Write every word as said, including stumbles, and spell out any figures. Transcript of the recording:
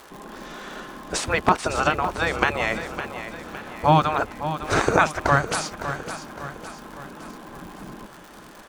There's so many buttons, I don't know what to do. Menu. Oh, don't let. That's the grips.